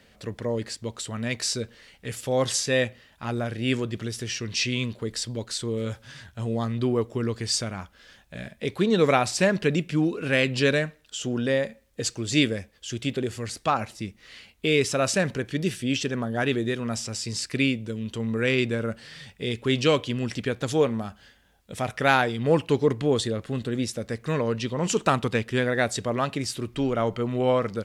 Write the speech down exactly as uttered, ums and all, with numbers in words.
Pro, Xbox One X e forse all'arrivo di PlayStation cinque, Xbox One due o quello che sarà, eh, e quindi dovrà sempre di più reggere sulle esclusive, sui titoli first party, e sarà sempre più difficile magari vedere un Assassin's Creed, un Tomb Raider e quei giochi multipiattaforma, Far Cry, molto corposi dal punto di vista tecnologico, non soltanto tecnico, ragazzi, parlo anche di struttura, open world,